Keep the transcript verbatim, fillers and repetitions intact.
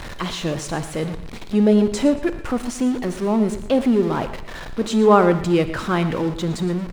Ashurst, I said, you may interpret prophecy as long as ever you like, but you are a dear, kind old gentleman,